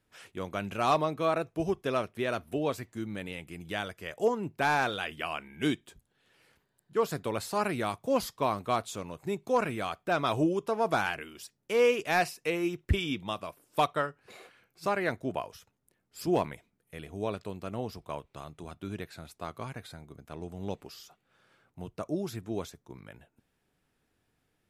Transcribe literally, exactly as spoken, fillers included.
jonka draamankaaret puhuttelevat vielä vuosikymmenienkin jälkeen, on täällä ja nyt. Jos et ole sarjaa koskaan katsonut, niin korjaa tämä huutava vääryys. A S A P, motherfucker. Sarjan kuvaus. Suomi, eli huoletonta nousukautta on tuhatyhdeksänsataakahdeksankymmentäluvun lopussa, mutta uusi vuosikymmen